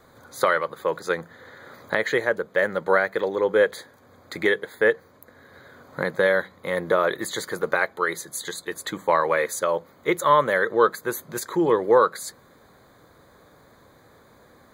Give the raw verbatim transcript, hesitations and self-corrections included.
Sorry about the focusing. I actually had to bend the bracket a little bit to get it to fit right there, and uh, it's just because the back brace, it's just it's too far away. So it's on there, it works. This this cooler works.